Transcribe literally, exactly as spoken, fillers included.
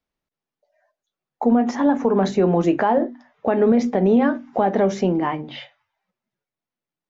Començà la formació musical quan només tenia quatre o cinc anys.